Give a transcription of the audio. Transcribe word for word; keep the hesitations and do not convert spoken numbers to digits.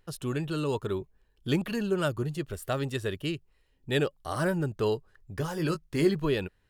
స్టూడెంట్లలో ఒకరు లింక్డ్ఇన్లో నా గురించి ప్రస్తావించేసరికి నేను ఆనందంతో గాలిలో తేలిపోయాను.